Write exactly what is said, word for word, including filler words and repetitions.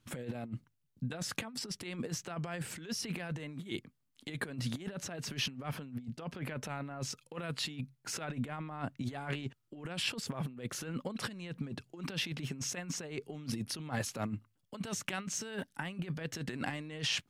Feldern. Das Kampfsystem ist dabei flüssiger denn je. Ihr könnt jederzeit zwischen Waffen wie Doppelkatanas, Odachi, Ksarigama, Yari oder Schusswaffen wechseln und trainiert mit unterschiedlichen Sensei, um sie zu meistern. Und das Ganze eingebettet in eine